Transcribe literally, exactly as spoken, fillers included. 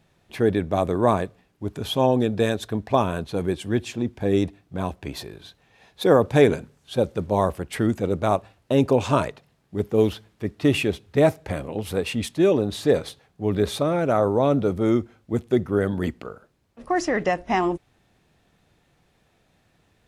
traded by the right with the song and dance compliance of its richly paid mouthpieces. Sarah Palin set the bar for truth at about ankle height with those fictitious death panels that she still insists will decide our rendezvous with the Grim Reaper. Of course there are death panels.